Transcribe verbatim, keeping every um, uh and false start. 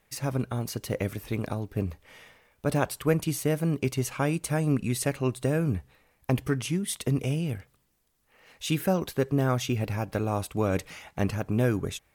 have an answer to everything, Alpin. But at twenty-seven it is high time you settled down and produced an heir. She felt that now she had had the last word and had no wish